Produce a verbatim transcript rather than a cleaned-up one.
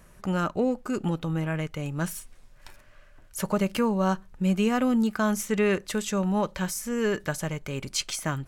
が多く求められています。そこで今日はメディア論に関する著書も多数出されている知紀さん